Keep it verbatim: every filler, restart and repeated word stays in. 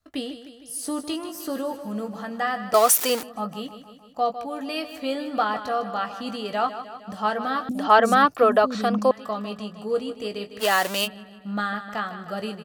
Shooting सुरु हुनुभन्दा दस दिनअघि कपुरले फिल्मबाट बाहिरिएर धर्मा धर्मा प्रोडक्सनको कमेडी गोरी तेरे प्यार मेमा काम गरिन्।